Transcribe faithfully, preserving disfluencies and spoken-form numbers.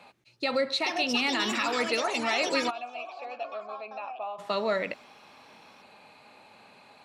Yeah, we're checking, yeah, we're checking in, in on how, how we're doing, doing right? We want to make sure that we're moving that ball forward.